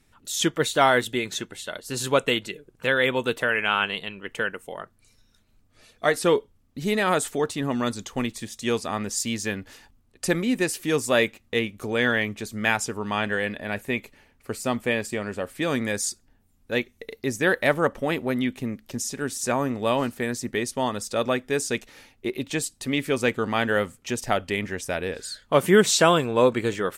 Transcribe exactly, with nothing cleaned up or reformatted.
superstars being superstars. This is what they do. They're able to turn it on and return to form. All right, so he now has fourteen home runs and twenty-two steals on the season. To me, this feels like a glaring, just massive reminder, and, and I think for some fantasy owners are feeling this. Like, is there ever a point when you can consider selling low in fantasy baseball on a stud like this? Like, it, it just, to me, feels like a reminder of just how dangerous that is. Well, if you're selling low because you're